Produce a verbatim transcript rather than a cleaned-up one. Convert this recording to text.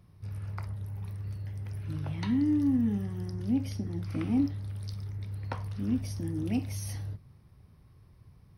Yan. Mix natin. Mix na mix.